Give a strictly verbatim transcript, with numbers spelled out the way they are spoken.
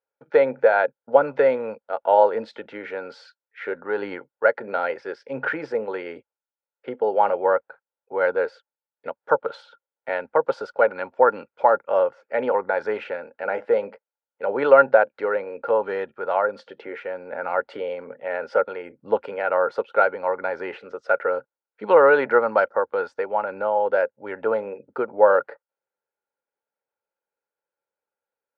think that one thing uh, all institutions should really recognize is increasingly people want to work where there's, you know, purpose. And purpose is quite an important part of any organization. And I think, you know, we learned that during COVID with our institution and our team, and certainly looking at our subscribing organizations, et cetera. People are really driven by purpose. They want to know that we're doing good work.